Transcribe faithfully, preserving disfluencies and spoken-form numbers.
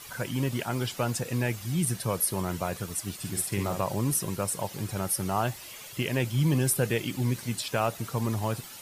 Ukraine, die angespannte Energiesituation, ein weiteres wichtiges Thema bei uns und das auch international. Die Energieminister der E U-Mitgliedstaaten kommen heute